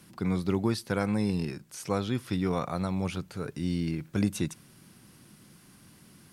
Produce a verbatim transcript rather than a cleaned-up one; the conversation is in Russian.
но с другой стороны, сложив ее, она может и полететь.